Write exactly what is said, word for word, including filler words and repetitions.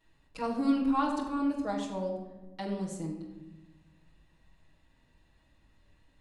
Calhoun paused upon the threshold and listened.